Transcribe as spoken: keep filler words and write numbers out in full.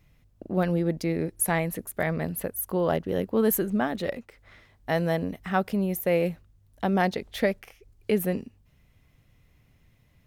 when we would do science experiments at school, I'd be like, well, this is magic. And then how can you say a magic trick isn't